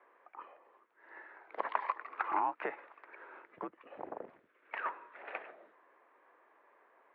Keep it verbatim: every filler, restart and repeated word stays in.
Okay, good.